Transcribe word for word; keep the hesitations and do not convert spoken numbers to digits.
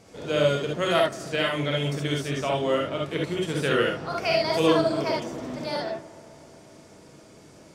The, the products today I'm going to introduce is our execution serial. Okay, let's so, have a look at it together.